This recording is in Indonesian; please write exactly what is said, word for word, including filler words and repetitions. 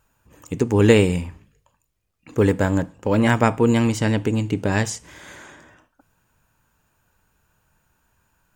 Itu boleh. Boleh banget. Pokoknya apapun yang misalnya pengen dibahas,